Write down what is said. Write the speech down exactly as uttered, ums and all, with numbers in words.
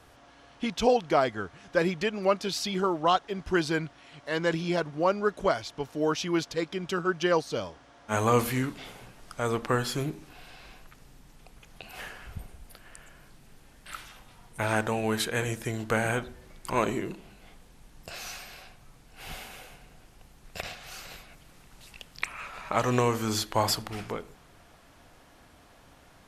He told Geiger that he didn't want to see her rot in prison and that he had one request before she was taken to her jail cell. I love you as a person, and I don't wish anything bad on you. I don't know if this is possible, but